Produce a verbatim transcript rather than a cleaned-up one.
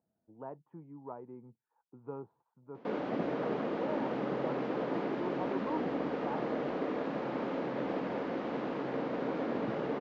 led to you writing the the other movies.